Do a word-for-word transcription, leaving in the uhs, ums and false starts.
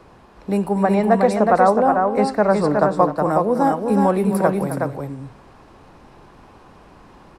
L'inconvenient d'aquesta paraula és que resulta poc coneguda i molt infreqüent.